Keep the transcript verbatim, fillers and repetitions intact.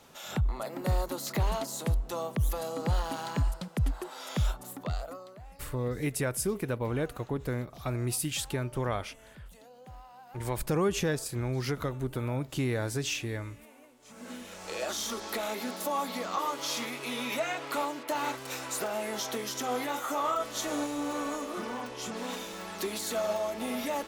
Мене до сказу довела. Эти отсылки добавляют какой-то мистический антураж. Во второй части, ну уже как будто, ну окей, а зачем? Я шукаю твої очі і є контакт. Знаєш ти, що я хочу. Ти сьогодні є